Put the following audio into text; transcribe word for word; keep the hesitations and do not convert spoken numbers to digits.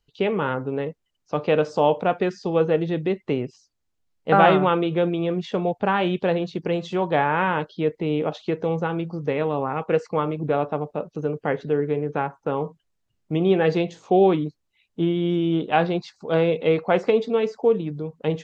queimado, né? Só que era só para pessoas L G B T s. É, vai, uma Ah, amiga minha me chamou pra ir, pra gente, pra gente jogar, que ia ter, eu acho que ia ter uns amigos dela lá, parece que um amigo dela tava fa- fazendo parte da organização. Menina, a gente foi e a gente, é, é, quase que a gente não é escolhido. A gente